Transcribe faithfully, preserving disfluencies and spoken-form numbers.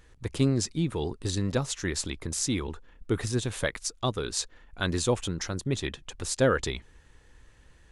The king's evil is industriously concealed because it affects others and is often transmitted to posterity.